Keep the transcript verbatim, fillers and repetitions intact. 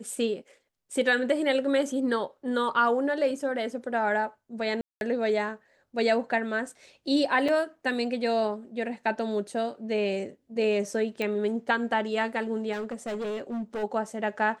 Sí, sí, realmente es genial lo que me decís. No, no, aún no leí sobre eso, pero ahora voy a anotarlo y voy a, voy a buscar más. Y algo también que yo, yo rescato mucho de, de eso y que a mí me encantaría que algún día, aunque sea, llegue un poco a hacer acá,